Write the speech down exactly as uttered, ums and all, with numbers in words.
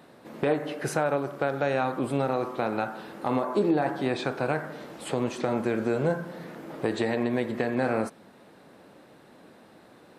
Belki kısa aralıklarla yahut uzun aralıklarla ama illaki yaşatarak sonuçlandırdığını ve cehenneme gidenler arasında